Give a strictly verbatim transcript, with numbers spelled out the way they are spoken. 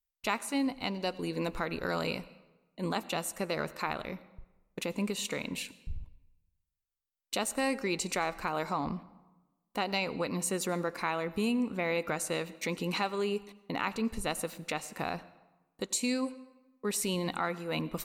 Jackson ended up leaving the party early and left Jessica there with Kyler, which I think is strange. Jessica agreed to drive Kyler home. That night, witnesses remember Kyler being very aggressive, drinking heavily, and acting possessive of Jessica. The two were seen arguing before